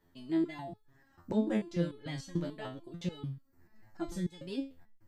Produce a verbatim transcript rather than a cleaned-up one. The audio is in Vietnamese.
Năm đầu, bốn bên trường là sân vận động của trường. Học sinh cho biết